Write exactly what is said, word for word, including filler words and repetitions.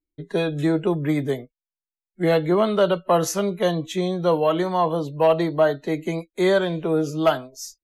due to breathing. We are given that a person can change the volume of his body by taking air into his lungs.